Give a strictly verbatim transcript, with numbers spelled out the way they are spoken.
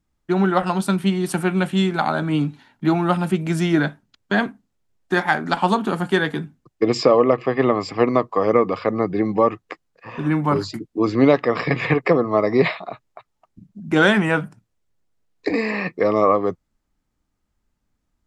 اليوم اللي رحنا مثلا فيه سافرنا فيه العلمين، اليوم اللي رحنا فيه الجزيرة، فاهم؟ تح- لحظات بتبقى فاكرها كده. كنت لسه اقول لك، فاكر لما سافرنا القاهره ودخلنا دريم بارك في دريم وز- بارك. وزميلك كان خايف يركب المراجيح. جبان يا ابني. يا نهار ابيض.